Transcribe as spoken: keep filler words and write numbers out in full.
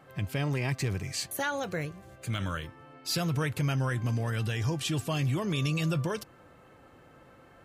and family activities. Celebrate. Commemorate. Celebrate, Commemorate Memorial Day hopes you'll find your meaning in the birth